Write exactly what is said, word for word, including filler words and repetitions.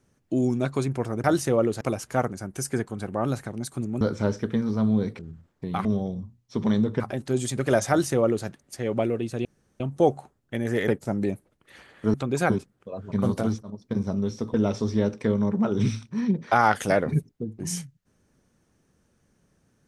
una cosa importante, al se valoriza para las carnes, antes que se conservaban las carnes con un montón. Sa- ¿Sabes qué pienso, Samu? De que, sí, como suponiendo que Entonces yo siento que la sal se valoriza- se valorizaría un poco en ese efecto también. Un montón de sal, que nosotros contando. estamos pensando esto que la sociedad quedó normal. Ah, claro. Es-